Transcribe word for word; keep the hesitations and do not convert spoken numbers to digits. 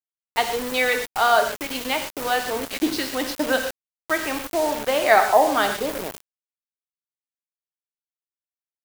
at the nearest uh, city next to us, and we could just went to the freaking pool there. Oh my goodness.